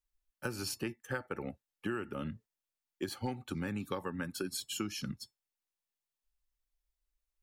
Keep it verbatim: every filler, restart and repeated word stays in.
As the state capital, Dehradun is home to many government institutions.